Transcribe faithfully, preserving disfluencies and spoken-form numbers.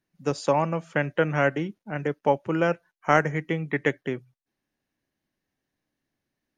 the son of Fenton Hardy and a popular hard-hitting detective.